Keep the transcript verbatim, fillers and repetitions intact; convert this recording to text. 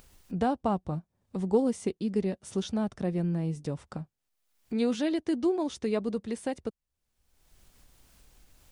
Да, папа, в голосе Игоря слышна откровенная издевка. Неужели ты думал, что я буду плясать под...